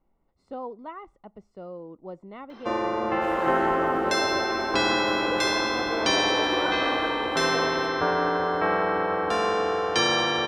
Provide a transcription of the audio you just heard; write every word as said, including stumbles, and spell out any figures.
So last episode was navigating.